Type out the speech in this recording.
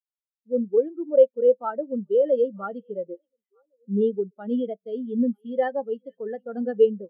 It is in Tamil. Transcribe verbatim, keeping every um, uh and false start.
உன் ஒழுங்குமுறை குறைபாடு உன் வேலையை பாதிக்கிறது. நீ உன் பணியிடத்தை இன்னும் சீராக வைத்துக் கொள்ள தொடங்க வேண்டும்.